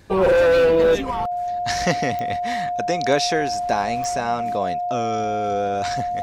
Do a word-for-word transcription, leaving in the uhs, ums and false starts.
I think Gusher's dying sound going uh